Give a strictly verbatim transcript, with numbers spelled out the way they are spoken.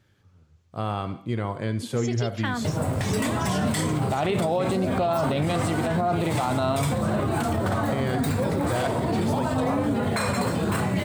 Um, you know, and so you have these. 날이 더워지니까 냉면집이나 사람들이 많아. And that just like